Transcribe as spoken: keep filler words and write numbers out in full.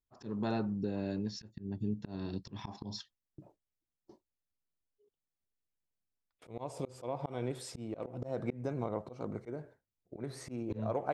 أكتر بلد آه، نفسك إنك أنت تروحها في مصر؟ في مصر الصراحة أنا نفسي أروح دهب جدا، ما جربتهاش قبل كده. ونفسي مم. أروح